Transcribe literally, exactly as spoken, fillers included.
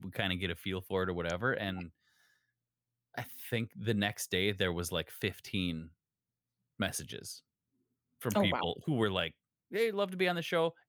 we kind of get a feel for it or whatever. And I think the next day there was like fifteen messages from oh, people wow. who were like, hey, love to be on the show.